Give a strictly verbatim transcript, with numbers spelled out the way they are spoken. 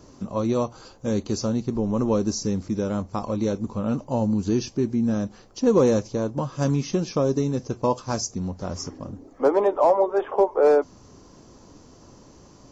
آیا کسانی که به عنوان واحد صنفی دارن فعالیت میکنن آموزش ببینن؟ چه باید کرد؟ ما همیشه شاهد این اتفاق هستیم متاسفانه. ببینید آموزش خب